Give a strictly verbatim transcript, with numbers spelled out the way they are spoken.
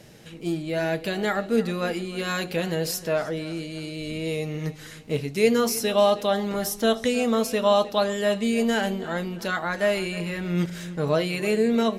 إياك نعبد وإياك نستعين اهدنا الصراط المستقيم صراط الذين أنعمت عليهم غير المغضوب